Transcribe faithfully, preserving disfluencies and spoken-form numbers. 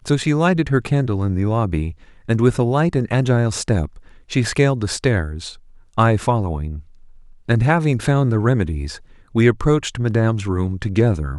So she lighted her candle in the lobby, and with a light and agile step, she scaled the stairs, I following. And having found the remedies, we approached Madame's room together.